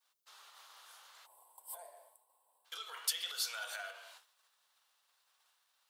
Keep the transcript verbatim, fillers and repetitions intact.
Hey. You look ridiculous in that hat.